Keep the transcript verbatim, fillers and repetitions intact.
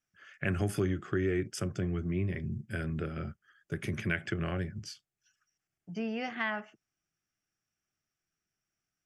And hopefully you create something with meaning and uh, that can connect to an audience. Do you have